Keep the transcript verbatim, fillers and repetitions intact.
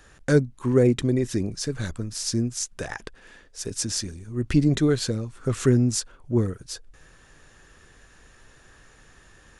"A great many things have happened since that," said Cecilia, repeating to herself her friend's words.